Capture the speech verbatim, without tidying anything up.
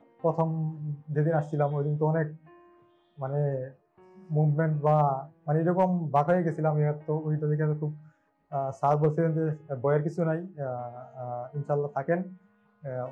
প্রথম যেদিন আসছিলাম ওই দিন তো অনেক মানে মুভমেন্ট বা মানে এরকম বাঁকা হয়ে গেছিলাম, তো ওইটা দেখে খুব স্যার বলছিলেন যে ভয়ের কিছু নাই, ইনশাল্লাহ থাকেন।